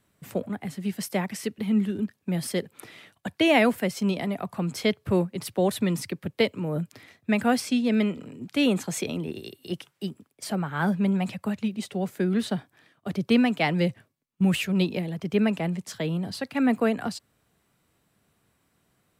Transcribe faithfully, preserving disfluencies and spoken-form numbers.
mikrofoner. Altså, vi forstærker simpelthen lyden med os selv. Og det er jo fascinerende at komme tæt på et sportsmenneske på den måde. Man kan også sige, jamen, det interesserer egentlig ikke så meget, men man kan godt lide de store følelser. Og det er det, man gerne vil motionere, eller det er det, man gerne vil træne. Og så kan man gå ind og